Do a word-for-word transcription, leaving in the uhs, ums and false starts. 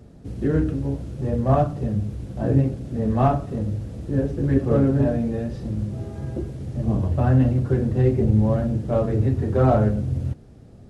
Irritable. They mocked him. I think they mocked him. Yes, they made fun of him having this, and, and oh. finally he couldn't take anymore, and he probably hit the guard.